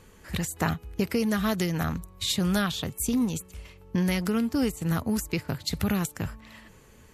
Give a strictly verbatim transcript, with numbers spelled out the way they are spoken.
Христа, який нагадує нам, що наша цінність не ґрунтується на успіхах чи поразках,